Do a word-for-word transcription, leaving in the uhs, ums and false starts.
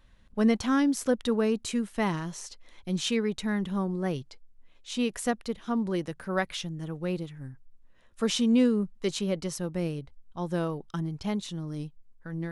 When the time slipped away too fast and she returned home late, she accepted humbly the correction that awaited her, for she knew that she had disobeyed, although unintentionally, her nurse.